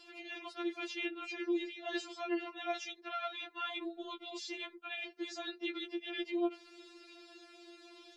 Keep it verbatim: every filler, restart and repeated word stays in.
Rifacendoci lui viva le sue salve nella centrale, mai un modo sempre pesanti, vedi, vedi,